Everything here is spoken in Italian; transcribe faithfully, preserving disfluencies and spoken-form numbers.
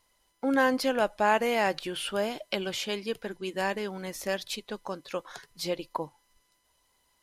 Un angelo appare a Giosuè e lo sceglie per guidare un esercito contro Gerico.